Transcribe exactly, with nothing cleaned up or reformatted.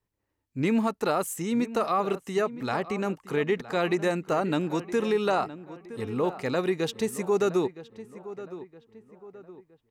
ನಿಮ್ಹತ್ರ ಸೀಮಿತ ಆವೃತ್ತಿಯ ಪ್ಲಾಟಿನಂ ಕ್ರೆಡಿಟ್ ಕಾರ್ಡಿದೆ ಅಂತ ನಂಗೊತ್ತಿರ್ಲಿಲ್ಲ. ಎಲ್ಲೋ ಕೆಲವ್ರಿಗಷ್ಟೇ ಸಿಗೋದದು.